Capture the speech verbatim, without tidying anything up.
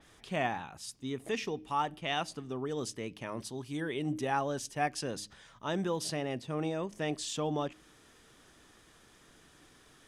Cast, the official podcast of the Real Estate Council here in Dallas, Texas. I'm Bill San Antonio. Thanks so much.